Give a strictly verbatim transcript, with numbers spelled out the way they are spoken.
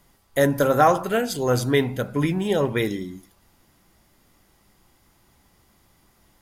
Entre d'altres l'esmenta Plini el Vell.